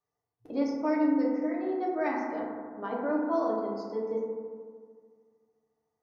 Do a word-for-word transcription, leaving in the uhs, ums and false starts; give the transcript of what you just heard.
It is part of the Kearney, Nebraska Micropolitan Statistical Area.